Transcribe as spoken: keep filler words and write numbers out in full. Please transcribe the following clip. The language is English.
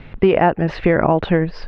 The atmosphere alters.